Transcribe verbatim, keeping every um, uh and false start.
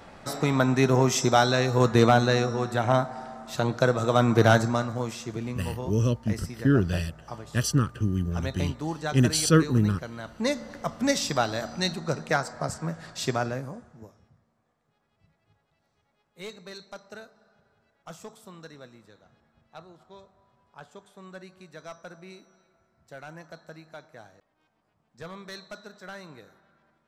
कोई मंदिर हो, शिवालय हो, देवालय हो, जहाँ शंकर भगवान विराजमान हो, शिवलिंग हो, we'll help you procure that. That's not who we want to be, and it's certainly not. अपने अपने शिवालय, अपने जो घर के आसपास में शिवालय हो वो। एक बेलपत्र अशोक सुंदरी वाली जगह, अब उसको अशोक सुंदरी की जगह पर भी चढ़ाने का तरीका क्या है? जब हम बेलपत्र चढ़ाएंगे